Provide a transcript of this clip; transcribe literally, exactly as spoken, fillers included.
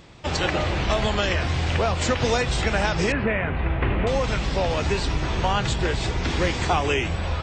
Of a man. Well, Triple H is going to have his hands more than full of this monstrous great Khali.